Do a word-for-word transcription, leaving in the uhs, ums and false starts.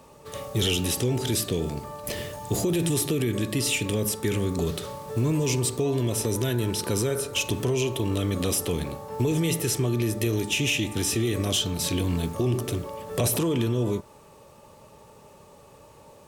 и Рождеством Христовым. Уходит в историю две тысячи двадцать первый год. Мы можем с полным осознанием сказать, что прожит он нами достойно. Мы вместе смогли сделать чище и красивее наши населенные пункты, построили новые